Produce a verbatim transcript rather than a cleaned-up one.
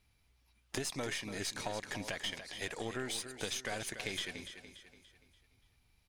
This motion is called convection. It orders the stratification